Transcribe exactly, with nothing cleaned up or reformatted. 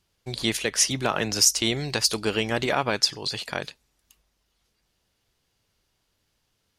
Je flexibler ein System, desto geringer die Arbeitslosigkeit.